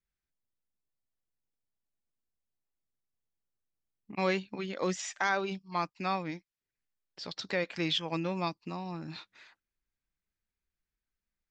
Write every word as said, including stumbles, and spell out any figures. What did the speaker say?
Oui, oui, aussi. Ah oui, maintenant, oui. Surtout qu'avec les journaux maintenant. euh,